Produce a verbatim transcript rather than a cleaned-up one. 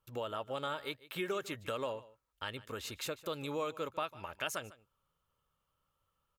बॉला पोंदा एक किडो चिड्डलो आनी प्रशिक्षक तो निवळ करपाक म्हाका सांगतालो.